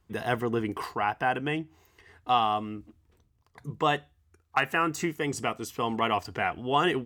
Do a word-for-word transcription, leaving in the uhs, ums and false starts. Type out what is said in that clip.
the ever-living crap out of me. Um, but I found two things about this film right off the bat. One, it